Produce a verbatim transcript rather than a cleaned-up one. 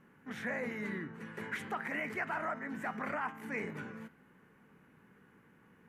Что к реке торопимся, братцы!